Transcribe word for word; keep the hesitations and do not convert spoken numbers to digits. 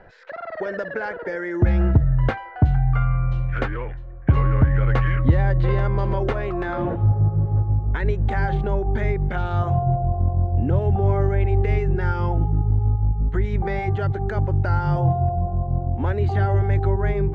When the BlackBerry ring. Hey yo, yo yo, you gotta give. Yeah, G, I'm on my way now. I need cash, no PayPal. No more rainy days now. Prepaid dropped a couple thou. Money shower make a rainbow.